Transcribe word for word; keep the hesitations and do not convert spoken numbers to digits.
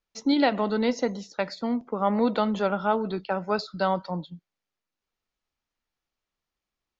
Mesnil abandonnait cette distraction pour un mot d'Enjolras ou de Cavrois soudain entendu.